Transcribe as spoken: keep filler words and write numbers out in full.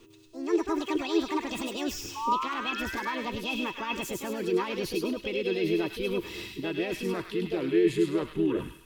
Em nome do povo de Camporim, invocando a proteção de Deus, declaro abertos os trabalhos da vigésima quarta sessão ordinária do segundo período legislativo da décima quinta legislatura.